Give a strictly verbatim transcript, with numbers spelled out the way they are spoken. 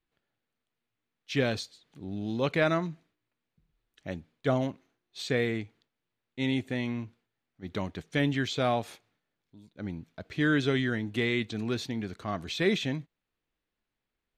Just look at them and don't say anything. I mean, don't defend yourself. I mean, appear as though you're engaged and listening to the conversation.